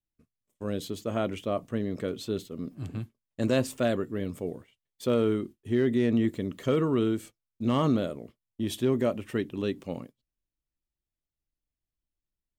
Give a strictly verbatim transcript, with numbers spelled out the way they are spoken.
for instance, the Hydrostock Premium Coat system, mm-hmm. and that's fabric reinforced. So here again, you can coat a roof non-metal. You still got to treat the leak point.